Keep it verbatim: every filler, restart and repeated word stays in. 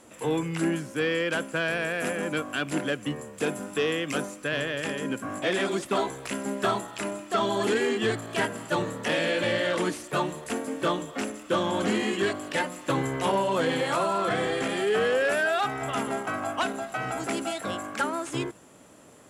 Au musée d'Athènes, un bout de la bite de Démosthène. Elle est rouston, tant, tant du vieux Caton. Elle est rouston, tant, tant du vieux Caton. Oh et oh et hop, hop. Vous y verrez dans une